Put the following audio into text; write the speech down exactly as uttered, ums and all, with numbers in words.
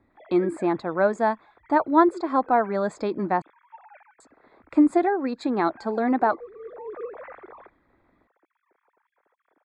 in Santa Rosa that wants to help our real estate investors, consider reaching out to learn about